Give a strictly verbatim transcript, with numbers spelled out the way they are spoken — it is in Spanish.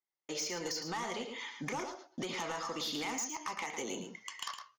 traición de su madre, Robb deja bajo vigilancia a Catelyn.